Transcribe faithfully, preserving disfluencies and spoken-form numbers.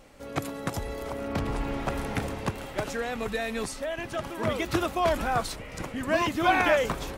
Got your ammo, Daniels. Cannons up the road. When we get to the farmhouse, be ready Move to fast. engage.